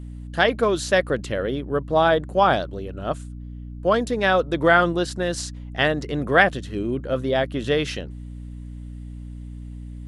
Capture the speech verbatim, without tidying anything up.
Tycho's secretary replied quietly enough, pointing out the groundlessness and ingratitude of the accusation.